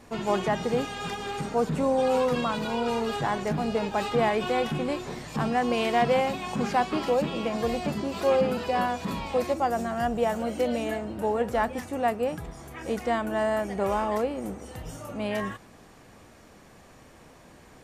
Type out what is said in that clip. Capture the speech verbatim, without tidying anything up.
বরযাত্রী প্রচুর মানুষ। আর দেখুন বেমপাট্টি আর এটা অ্যাকচুয়ালি আমরা মেয়েরারে খুশাপি কই, বেঙ্গলিতে কী কই এটা কইতে পারলাম না। আমরা বিয়ার মধ্যে মেয়ে বউয়ের যা কিছু লাগে এটা আমরা দেওয়া হয় মেয়ের